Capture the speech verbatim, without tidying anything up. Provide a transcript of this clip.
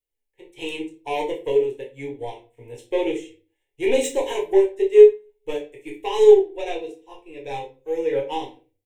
contains all the photos that you want from this photo shoot. You may still have work to do, but if you follow what I was talking about earlier on,